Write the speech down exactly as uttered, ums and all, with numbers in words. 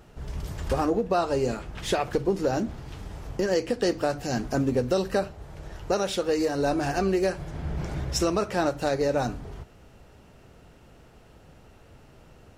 waxaan ugu baaqayaa shacabka Puntland in ay ka qayb qaataan amniga dalka lana shaqeeyaan laamaha amniga isla markaana taageeraan